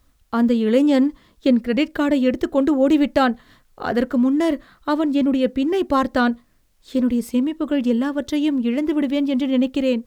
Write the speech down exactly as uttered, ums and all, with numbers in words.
அந்த இளைஞன் என் கிரெடிட் கார்டை எடுத்துக்கொண்டு ஓடிவிட்டான். அதற்கு முன்னர் அவன் என்னுடைய பின்னை பார்த்தான். என்னுடைய சேமிப்புகள் எல்லாவற்றையும் இழந்துவிடுவேன் என்று நினைக்கிறேன்.